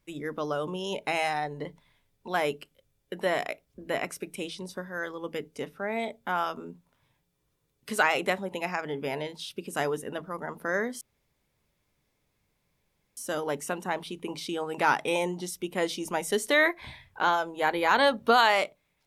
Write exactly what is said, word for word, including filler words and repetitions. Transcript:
the year below me, and like the the expectations for her are a little bit different. Um, because I definitely think I have an advantage because I was in the program first. So, like, sometimes she thinks she only got in just because she's my sister, um, yada, yada. But